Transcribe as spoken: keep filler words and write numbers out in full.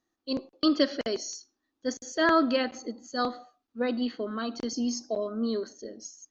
In interphase, the cell gets itself ready for mitosis or meiosis.